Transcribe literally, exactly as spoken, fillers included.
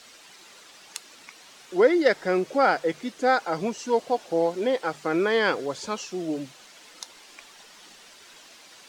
We ye kanko a ekita ahosuo kokko ne afanan a wosaso wom.